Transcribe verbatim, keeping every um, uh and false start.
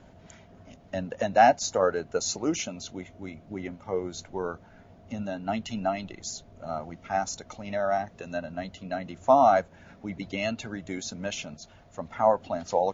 And and that started, the solutions we, we, we imposed were in the nineteen nineties. Uh, we passed a Clean Air Act, and then in nineteen ninety-five, we began to reduce emissions from power plants all